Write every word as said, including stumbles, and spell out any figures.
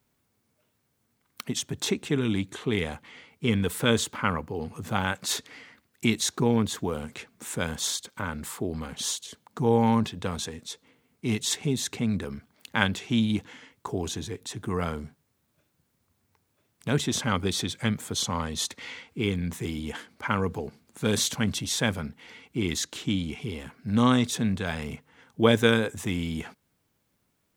It's particularly clear in the first parable that it's God's work first and foremost. God does it. It's his kingdom, and he causes it to grow. Notice how this is emphasized in the parable. Verse twenty-seven is key here. Night and day, whether the